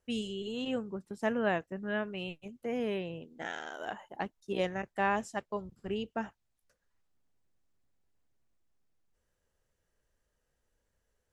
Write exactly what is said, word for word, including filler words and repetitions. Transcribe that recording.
Pi, un gusto saludarte nuevamente. Nada, aquí en la casa con gripa.